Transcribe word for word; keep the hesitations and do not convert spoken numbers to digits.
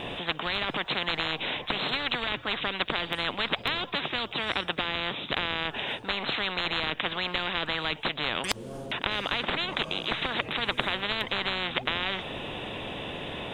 This is a great opportunity to hear directly from the president without the filter of the biased uh, mainstream media, because we know how they like to do. Um, I think for, for the president, it is as